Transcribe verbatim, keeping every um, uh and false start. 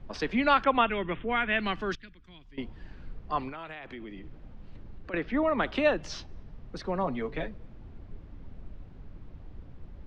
I'll say, if you knock on my door before I've had my first cup of coffee, I'm not happy with you. But if you're one of my kids, what's going on? You okay?